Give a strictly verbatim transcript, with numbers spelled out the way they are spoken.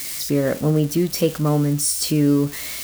Spirit, when we do take moments to